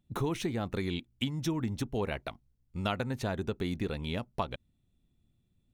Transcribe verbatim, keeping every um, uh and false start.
ഘോഷയാത്രയിൽ ഇഞ്ചോടിഞ്ച് പോരാട്ടം നടനചാരുത പെയ്തിറങ്ങിയ പകൽ